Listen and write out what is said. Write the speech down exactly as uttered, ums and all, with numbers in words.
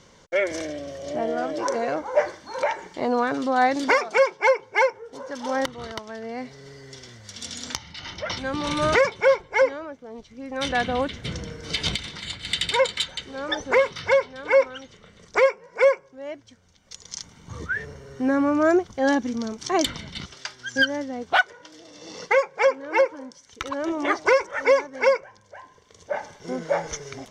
I love you, girl. And one blind boy. It's a blind boy over there. No, Mama. No, my son. He's not that old. No, my son. No, my mommy. Baby. No, my mommy. Ela abre, mama. Ai. Ela vai. No, my son. No, my mommy. Ela vem.